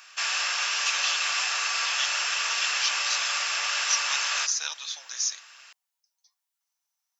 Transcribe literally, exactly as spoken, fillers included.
L'écurie de Rémi Chantier, jour anniversaire de son décès.